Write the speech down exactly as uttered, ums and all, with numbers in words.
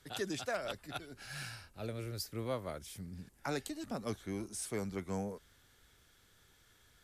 Kiedyś tak. Ale możemy spróbować. Ale kiedy pan odkrył swoją drogą